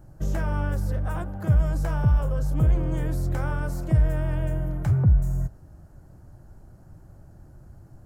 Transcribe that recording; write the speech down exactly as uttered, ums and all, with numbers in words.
Счастье оказалось, мы не в сказке.